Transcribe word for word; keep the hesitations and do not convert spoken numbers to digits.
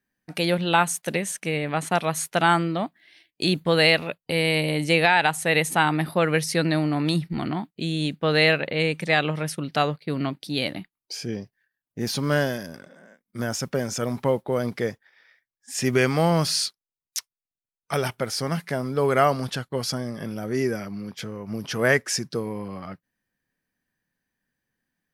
aquellos lastres que vas arrastrando y poder eh, llegar a ser esa mejor versión de uno mismo, ¿no? Y poder eh, crear los resultados que uno quiere. Sí, y eso me, me hace pensar un poco en que si vemos a las personas que han logrado muchas cosas en, en la vida, mucho, mucho éxito,